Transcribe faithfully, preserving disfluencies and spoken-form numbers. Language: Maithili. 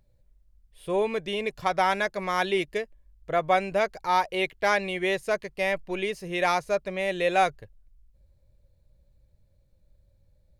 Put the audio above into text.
सोमदिन खदानक मालिक, प्रबन्धक आ एकटा निवेशककेँ पुलिस हिरासतमे लेलक।